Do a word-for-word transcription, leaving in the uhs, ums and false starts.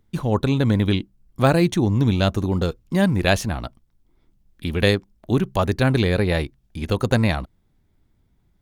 ഈ ഹോട്ടലിന്റെ മെനുവിൽ വെറൈറ്റി ഒന്നുമില്ലാത്തതുകൊണ്ട് ഞാൻ നിരാശനാണ്. ഇവിടെ ഒരു പതിറ്റാണ്ടിലേറെയായി ഇതൊക്കെ തന്നെയാണ്.